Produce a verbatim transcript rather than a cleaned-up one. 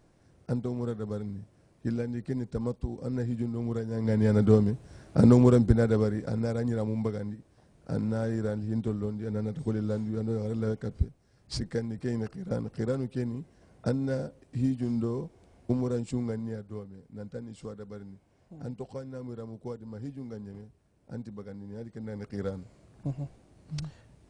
anto mura dabarni illandi kenni tamattu anna hijundo mura nyangani ana domi anno mura pina dabari anna ranyira mumbagandi anna iran hintollondi anna takolillandi ando wala kappe sikandi kayna qiran qiranu keni anna hijundo umuran shungani adome nantani shwa dabarni anto qanna mura mu ko di ma hijunganyame anti bagandi ni hadi kenna qiran